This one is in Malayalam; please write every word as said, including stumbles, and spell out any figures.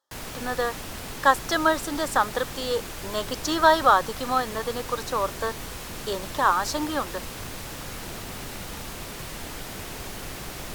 ുന്നത് കസ്റ്റമേഴ്സിൻ്റെ സംതൃപ്തിയെ നെഗറ്റീവായി ബാധിക്കുമോ എന്നതിനെക്കുറിച്ച് ഓർത്ത് എനിക്ക് ആശങ്കയുണ്ട്.